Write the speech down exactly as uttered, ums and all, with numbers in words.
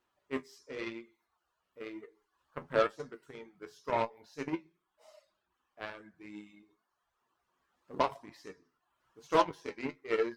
It's a, a comparison between the strong city and the, the lofty city. The strong city is